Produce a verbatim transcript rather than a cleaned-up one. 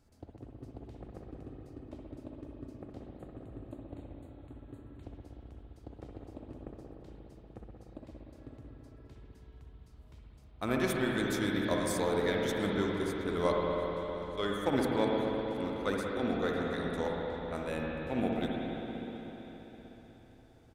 And then just moving to the other side again, I'm just going to build this pillar up. So from this block, I'm going to place one more grey concrete on top, and then one more blue.